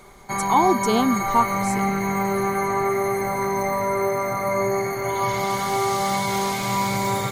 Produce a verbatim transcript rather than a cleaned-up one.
It's all damn hypocrisy.